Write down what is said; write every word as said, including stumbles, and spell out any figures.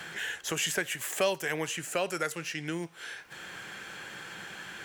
So she said she felt it, and when she felt it, that's when she knew